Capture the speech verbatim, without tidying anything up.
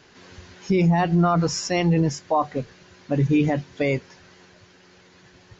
He had not a cent in his pocket, but he had faith.